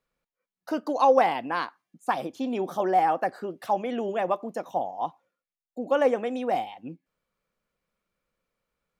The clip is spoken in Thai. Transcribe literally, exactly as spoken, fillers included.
คือกูเอาแหวนน่ะใส่ที่นิ้วเขาแล้วแต่คือเขาไม่รู้ไงว่ากูจะขอกูก็เลยยังไม่มีแหวน